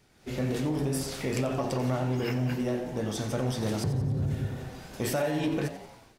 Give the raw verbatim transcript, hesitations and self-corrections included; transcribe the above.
Virgen de Lourdes, que es la patrona a nivel mundial de los enfermos y de las... Estar allí